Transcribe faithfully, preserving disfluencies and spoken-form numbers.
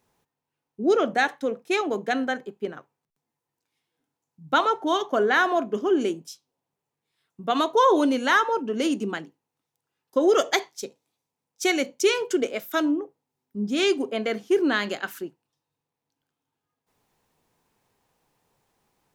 wuro dartol kewngo gandal e pinal. Bamako ko laamordo hol leydi. Bamako woni laamordo leydi Mali. Ko wuro ɗacce cele tengtude e fannu njeygu e nder hirnaange Afrique.